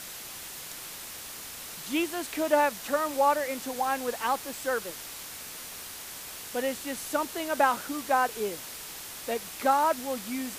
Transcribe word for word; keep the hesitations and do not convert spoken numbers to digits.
Jesus could have turned water into wine without the servant. But it's just something about who God is, that God will use